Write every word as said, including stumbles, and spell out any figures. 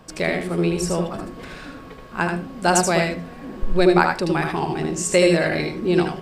scary for me. So I, that's why I went back to my home and stayed there, and, you know,